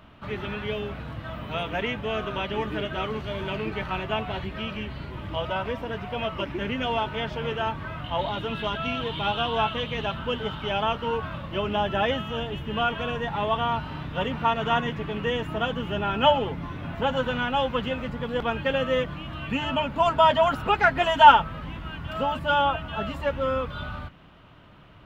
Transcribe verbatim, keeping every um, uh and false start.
زموږ یو غریب د باجوړ سره دارو لرونکي خاندان پاتې کېږي او د هغې سره چې کومه بدترینه واقعه شوې ده او اعظم سواتي په هغه واقع کې د خپل اختیاراتو یو ناجایز استعمال کړی دی او هغه غریب خاندان یې چې کوم دی سره د زنانه و سره د زنانه و په جیل کې چې کوم دی بند کړی دی دوی موږ ټول باجوړ سپکه کړې ده زه اوس حاجي صاحب